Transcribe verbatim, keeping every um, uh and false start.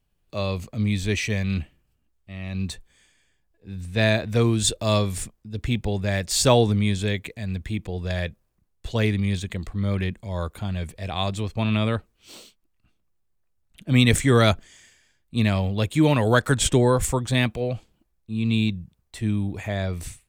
of a musician and that those of the people that sell the music and the people that play the music and promote it are kind of at odds with one another. I mean, if you're a, you know, like you own a record store, for example, you need to have